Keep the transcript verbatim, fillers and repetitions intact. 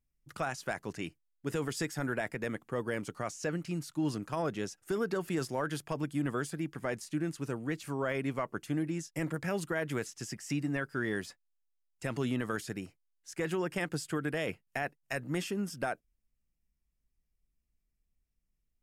Class faculty. With over six hundred academic programs across seventeen schools and colleges, Philadelphia's largest public university provides students with a rich variety of opportunities and propels graduates to succeed in their careers. Temple University. Schedule a campus tour today at admissions dot